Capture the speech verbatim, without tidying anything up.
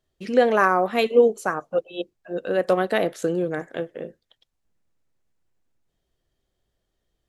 เรื่องราวให้ลูกสาวตัวเองเออเออตรงนั้นก็แอบซึ้งอยู่นะเออเออ